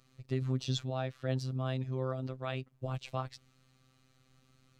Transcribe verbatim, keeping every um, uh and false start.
which is why friends of mine who are on the right watch Fox